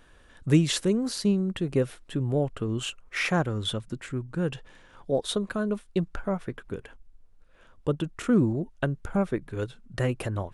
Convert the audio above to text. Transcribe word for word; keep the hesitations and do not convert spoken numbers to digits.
These things seem to give to mortals shadows of the true good, or some kind of imperfect good. But the true and perfect good they cannot